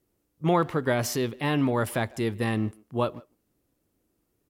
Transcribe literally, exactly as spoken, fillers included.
more progressive and more effective than what